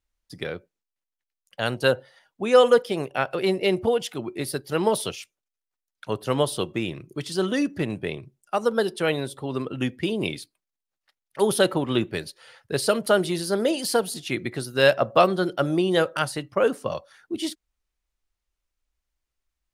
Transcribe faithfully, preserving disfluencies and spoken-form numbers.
ago. And uh, we are looking at, in, in Portugal, it's a tremoços, or tremoço bean, which is a lupin bean. Other Mediterraneans call them lupinis, also called lupins. They're sometimes used as a meat substitute because of their abundant amino acid profile, which is